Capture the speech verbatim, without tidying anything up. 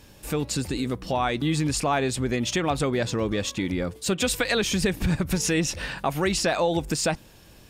filters that you've applied using the sliders within Streamlabs O B S or O B S Studio. So just for illustrative purposes, I've reset all of the settings